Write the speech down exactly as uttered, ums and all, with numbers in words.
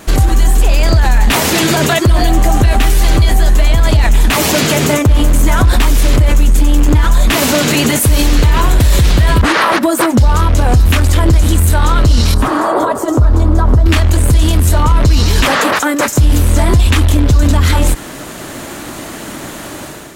To this Taylor, every love I've known in comparison is a failure. I forget their names now, I'm so very tame now, never be the same now. I was a robber, first time that he saw me, stealing hearts and running off and never saying sorry. Like if I'm a thief, then he can join the heist.